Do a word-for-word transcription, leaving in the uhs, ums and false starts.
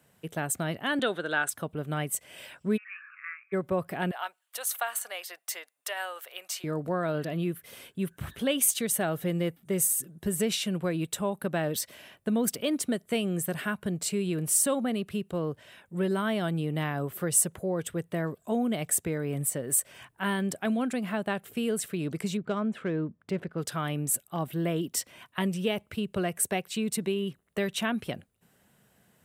last night and over the last couple of nights reading your book, and I'm just fascinated to delve into your world, and you've you've placed yourself in the, this position where you talk about the most intimate things that happen to you, and so many people rely on you now for support with their own experiences. And I'm wondering how that feels for you, because you've gone through difficult times of late, and yet people expect you to be their champion.